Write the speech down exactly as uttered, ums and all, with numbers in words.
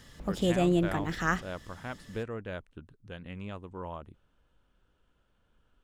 โอเคใจเย็นก่อนนะคะ